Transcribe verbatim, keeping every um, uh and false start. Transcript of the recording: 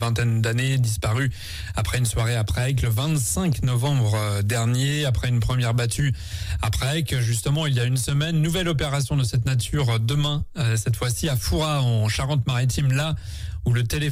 vingtaine d'années, disparu après une soirée à Prague le vingt-cinq novembre dernier, après une première battue à Prague. Justement, il y a une semaine, nouvelle opération de cette nature demain, cette fois-ci à Fouras en Charente-Maritime, là où le téléphone